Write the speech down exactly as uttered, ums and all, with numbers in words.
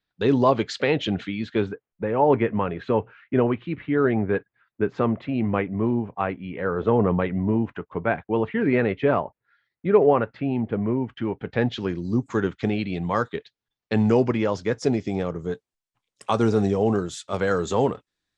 they love expansion fees because they all get money. So, you know, we keep hearing that that some team might move, that is Arizona might move to Quebec. Well, if you're the N H L, you don't want a team to move to a potentially lucrative Canadian market and nobody else gets anything out of it other than the owners of Arizona.